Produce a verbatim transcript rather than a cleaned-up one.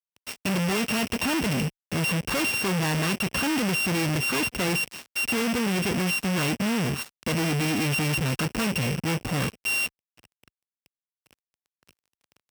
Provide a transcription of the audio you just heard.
and boycott the company, and complaints from them not to come to the city in the first place, still believe it was the right move, W B E Z's Michael Puente reports.